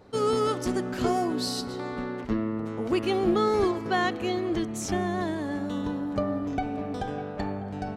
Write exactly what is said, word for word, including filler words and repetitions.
Move to the coast, we can move back into town.